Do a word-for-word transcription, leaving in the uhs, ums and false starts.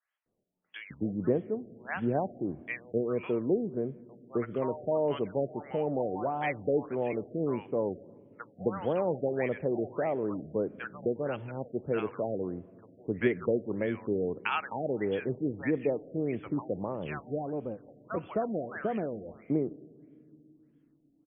Do you bench them? You have to. And if they're losing, it's going to cause a bunch of turmoil. Why is Baker on the team? So the Browns don't want to pay the salary, but they're going to have to pay the salary to get Baker Mayfield out of there. It's just give that team peace of mind. Yeah, a little bit. But somewhere, some area. I mean,